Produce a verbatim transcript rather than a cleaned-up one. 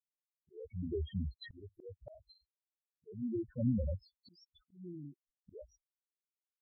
The recommendation is two or four cups. Maybe wait twenty minutes. Just twenty minutes. Yes.